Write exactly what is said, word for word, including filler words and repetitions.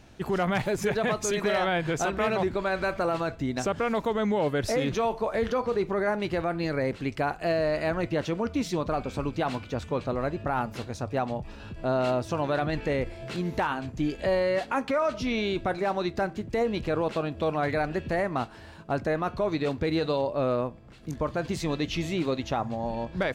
Sicuramente, già fatto sicuramente sapranno, almeno di come è andata la mattina. Sapranno come muoversi. È il gioco, è il gioco dei programmi che vanno in replica, eh, e a noi piace moltissimo. Tra l'altro salutiamo chi ci ascolta all'ora di pranzo, che sappiamo eh, sono veramente in tanti. Eh, anche oggi parliamo di tanti temi che ruotano intorno al grande tema, al tema Covid. È un periodo eh, importantissimo, decisivo, diciamo. Beh,